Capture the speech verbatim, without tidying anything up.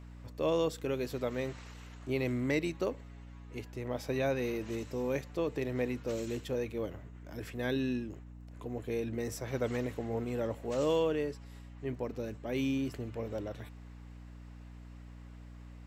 todos. Creo que eso también tiene mérito. Este, más allá de, de todo esto, tiene mérito el hecho de que, bueno, al final como que el mensaje también es como unir a los jugadores, no importa del país, no importa la región.